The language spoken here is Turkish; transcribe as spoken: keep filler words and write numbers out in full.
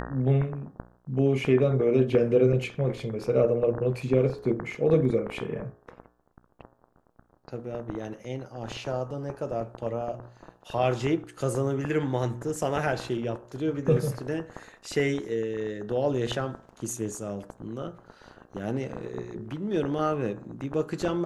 Bunun, bu şeyden böyle cendereden çıkmak için mesela adamlar bunu ticarete dökmüş. O da güzel bir şey yani. Tabii abi, yani en aşağıda ne kadar para harcayıp kazanabilirim mantığı sana her şeyi yaptırıyor. Bir de üstüne şey e, doğal yaşam kisvesi altında. Yani e, bilmiyorum abi, bir bakacağım